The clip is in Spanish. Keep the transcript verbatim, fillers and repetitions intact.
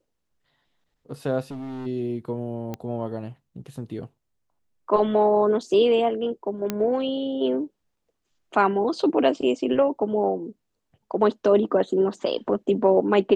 O sea, así como, como bacanes. ¿En qué sentido? Como, no sé, de alguien como muy famoso, por así decirlo, como, como histórico, así, no sé, pues tipo Michael